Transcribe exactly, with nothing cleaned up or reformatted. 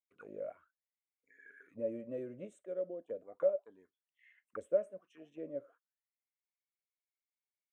это я на юридической работе, адвокат или в государственных учреждениях,